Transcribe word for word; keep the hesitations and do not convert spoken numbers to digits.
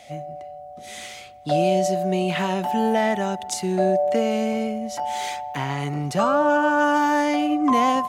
Years of me have led up to this, and I never